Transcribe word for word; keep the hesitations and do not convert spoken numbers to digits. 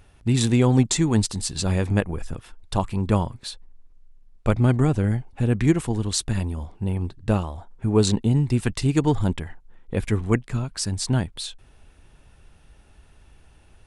These are the only two instances I have met with of talking dogs. But my brother had a beautiful little spaniel named Dal, who was an indefatigable hunter after woodcocks and snipes.